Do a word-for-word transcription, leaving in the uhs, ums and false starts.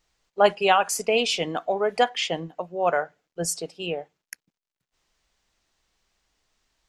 like the oxidation or reduction of water listed here.